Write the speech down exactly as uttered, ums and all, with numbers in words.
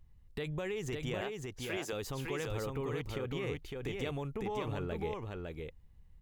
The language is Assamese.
প্ৰত্যেকবাৰেই যেতিয়া শ্ৰী জয়শংকৰে ভাৰতৰ হৈ থিয় দিয়ে তেতিয়া মনটো বৰ ভাল লাগে